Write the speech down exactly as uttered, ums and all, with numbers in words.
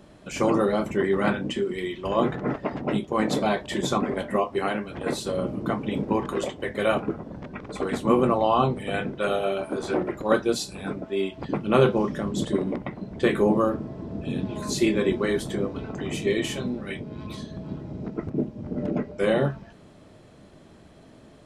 the shoulder after he ran into a log. He points back to something that dropped behind him, and this uh, accompanying boat goes to pick it up. So he's moving along, and uh, as I record this, and the another boat comes to take over, and you can see that he waves to him in appreciation right there.